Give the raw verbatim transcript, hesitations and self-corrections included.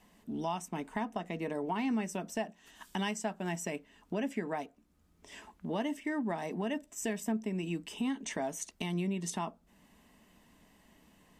lost my crap like I did, or why am I so upset? And I stop and I say, what if you're right? What if you're right? What if there's something that you can't trust and you need to stop